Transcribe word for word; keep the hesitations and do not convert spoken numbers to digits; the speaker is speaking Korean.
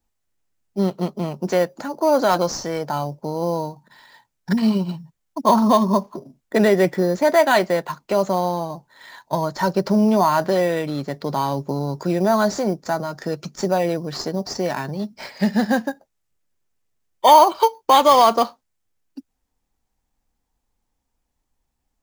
응, 응, 응. 이제 탐 크루즈 아저씨 나오고. 어, 근데 이제 그 세대가 이제 바뀌어서, 어, 자기 동료 아들이 이제 또 나오고, 그 유명한 씬 있잖아. 그 비치발리볼 씬 혹시 아니? 어, 맞아, 맞아.